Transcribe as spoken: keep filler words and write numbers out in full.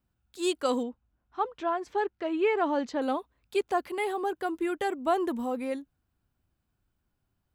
की कहू, हम ट्रांसफर कइये रहल छलहुँ कि तखनहि हमर कंप्यूटर बन्द भऽ गेल।